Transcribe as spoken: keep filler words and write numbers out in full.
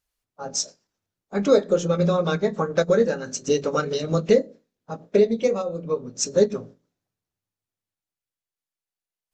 আচ্ছা, একটু ওয়েট করছো, আমি তোমার মাকে ফোনটা করে জানাচ্ছি যে তোমার মেয়ের মধ্যে আহ, প্রেমিকের ভাব উদ্ভব হচ্ছে, তাই তো?